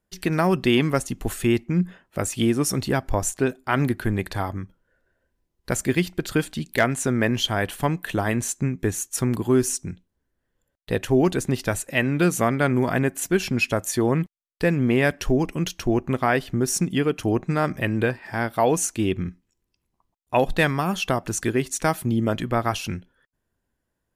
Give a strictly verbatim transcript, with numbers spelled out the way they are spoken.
genau dem, was die Propheten, was Jesus und die Apostel angekündigt haben. Das Gericht betrifft die ganze Menschheit, vom Kleinsten bis zum Größten. Der Tod ist nicht das Ende, sondern nur eine Zwischenstation, denn mehr Tod und Totenreich müssen ihre Toten am Ende herausgeben. Auch der Maßstab des Gerichts darf niemand überraschen.